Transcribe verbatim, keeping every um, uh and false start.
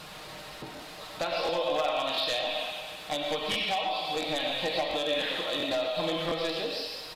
That's all what I want to share. And for tea's house, we can catch up later in the coming processes.